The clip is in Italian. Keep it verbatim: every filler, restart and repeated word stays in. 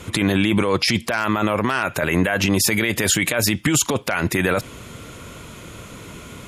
Nel libro Città a mano armata, le indagini segrete sui casi più scottanti della